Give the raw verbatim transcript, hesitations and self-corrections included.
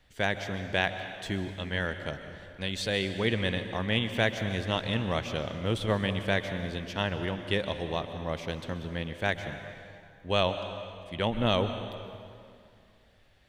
manufacturing back to America. Now you say, wait a minute, our manufacturing is not in Russia. Most of our manufacturing is in China. We don't get a whole lot from Russia in terms of manufacturing. Well, if you don't know,